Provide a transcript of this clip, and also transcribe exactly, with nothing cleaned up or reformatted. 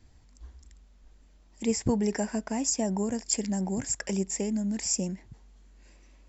республика хакасия город черногорск лицей номер семь